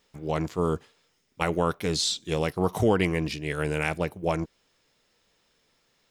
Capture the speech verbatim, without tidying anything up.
one for my work as, you know, like a recording engineer, and then I have like one